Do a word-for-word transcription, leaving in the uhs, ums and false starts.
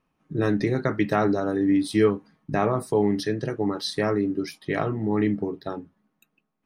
L'antiga capital de la divisió d'Aba fou un centre comercial i industrial molt important.